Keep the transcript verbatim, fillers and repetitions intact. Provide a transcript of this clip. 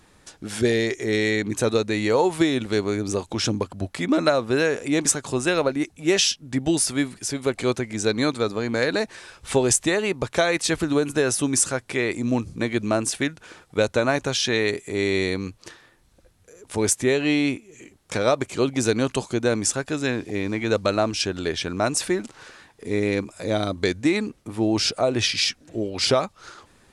ומצד אוהדי יאוביל, והם זרקו שם בקבוקים עליו, ויהיה משחק חוזר, אבל יש דיבור סביב, סביב הקריאות הגזעניות והדברים האלה. פורסטיירי, בקיץ, שפילד ונסדיי עשו משחק אימון נגד מנספילד, והטענה הייתה שפורסטיירי קרא בקריאות גזעניות תוך כדי המשחק הזה, נגד הבלם של, של מנספילד, היה בית דין, והוא הורשע לשיש... הוא הורשע,